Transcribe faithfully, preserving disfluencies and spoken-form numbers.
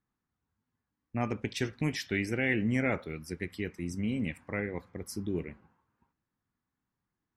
Надо подчеркнуть, что Израиль не ратует за какие-то изменения в правилах процедуры.